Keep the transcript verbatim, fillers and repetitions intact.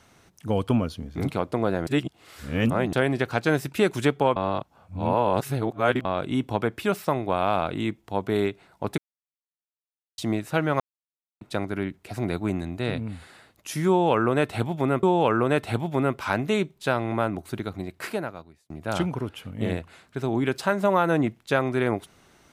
이거 어떤 말씀이세요? 이게 어떤 거냐면 네. 어, 저희는 이제 가짜뉴스 피해 구제법 어, 음. 어, 어, 이 법의 필요성과 이 법의 어떻게 열심히 설명하는 입장들을 계속 내고 있는데 음. 주요 언론의 대부분은 주요 언론의 대부분은 반대 입장만 목소리가 굉장히 크게 나가고 있습니다. 지금 그렇죠. 예. 예. 그래서 오히려 찬성하는 입장들의 목소리